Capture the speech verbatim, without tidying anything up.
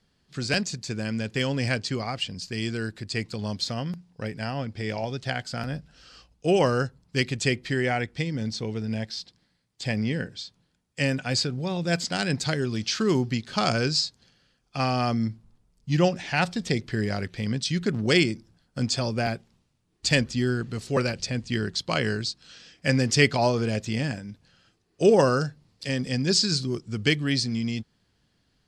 presented to them that they only had two options. They either could take the lump sum right now and pay all the tax on it, or they could take periodic payments over the next ten years. And I said, well, that's not entirely true, because um, you don't have to take periodic payments. You could wait until that tenth year, before that tenth year expires, and then take all of it at the end. Or, and, and this is the big reason you need